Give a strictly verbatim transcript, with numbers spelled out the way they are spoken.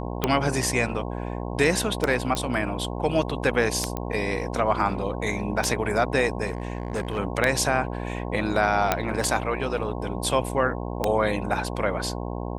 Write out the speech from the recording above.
tú me vas diciendo, de esos tres más o menos, ¿cómo tú te ves eh, trabajando en la seguridad de, de, de tu empresa, en, la, en el desarrollo de lo, del software o en las pruebas?